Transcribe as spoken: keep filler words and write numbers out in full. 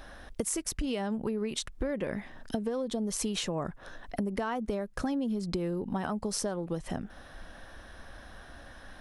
At six p m we reached Burdur, a village on the seashore, and the guide there claiming his due, my uncle settled with him.